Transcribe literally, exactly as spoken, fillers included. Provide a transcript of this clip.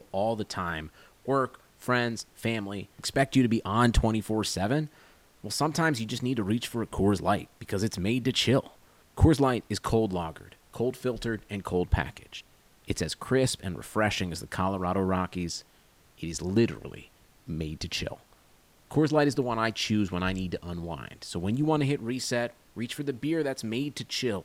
all the time. Work, friends, family, expect you to be on twenty-four seven. Well, sometimes you just need to reach for a Coors Light because it's made to chill. Coors Light is cold lagered, cold filtered, and cold packaged. It's as crisp and refreshing as the Colorado Rockies. It is literally made to chill. Coors Light is the one I choose when I need to unwind. So when you want to hit reset, reach for the beer that's made to chill.